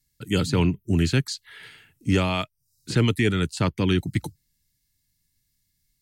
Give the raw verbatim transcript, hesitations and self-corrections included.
ja se on unisex. Ja sen mä tiedän, että saattaa olla joku pikku